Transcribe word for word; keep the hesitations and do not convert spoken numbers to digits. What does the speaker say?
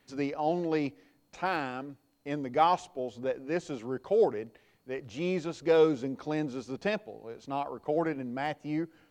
It's the only time in the Gospels that this is recorded, that Jesus goes and cleanses the temple. It's not recorded in Matthew